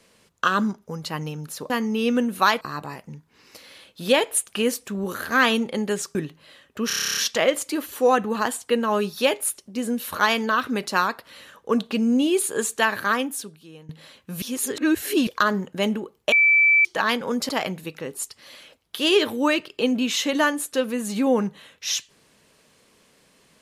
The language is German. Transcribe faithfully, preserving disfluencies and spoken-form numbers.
am Unternehmen zu Unternehmen weiterarbeiten. Jetzt gehst du rein in das Gefühl. Du stellst dir vor, du hast genau jetzt diesen freien Nachmittag und genieß es, da reinzugehen. Wie es fühlt an, wenn du echt dein Unternehmen entwickelst. Geh ruhig in die schillerndste Vision.